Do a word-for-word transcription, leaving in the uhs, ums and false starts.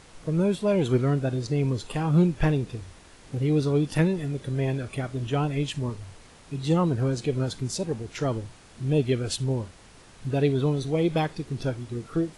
From those letters we learned that his name was Calhoun Pennington, that he was a lieutenant in the command of Captain John H. Morgan, a gentleman who has given us considerable trouble, and may give us more, and that he was on his way back to Kentucky to recruit